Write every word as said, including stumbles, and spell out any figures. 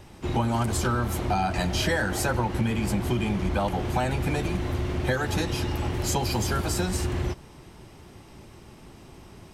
Going on to serve uh, and chair several committees, including the Belleville Planning Committee, Heritage, Social Services,